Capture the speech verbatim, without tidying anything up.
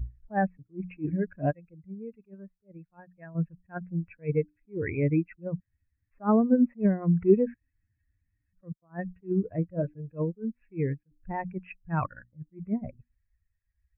Placidly chewed her cud and continued to give a steady five gallons of concentrated fury at each meal. Solomon's harem dutifully from five to a dozen golden spheres of packaged powder every day.